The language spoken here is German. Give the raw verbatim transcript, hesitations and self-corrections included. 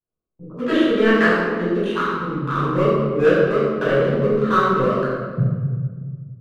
Gute Kindergärten gibt es auch in Bamberg, Würzburg, Bremen und Hamburg.